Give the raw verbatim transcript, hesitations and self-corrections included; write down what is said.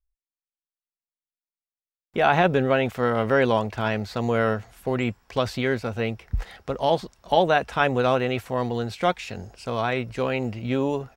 Yeah, I have been running for a very long time, somewhere forty plus years, I think, but all, all that time without any formal instruction. So I joined you